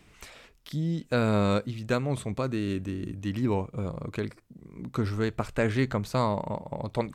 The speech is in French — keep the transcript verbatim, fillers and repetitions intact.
qui euh, évidemment ne sont pas des, des, des livres euh, auxquels, que je vais partager comme ça en, en, en tant